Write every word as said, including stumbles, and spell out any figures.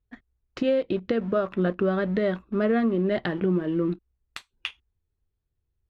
tye i te bok latwok adek ma rangine alum alum.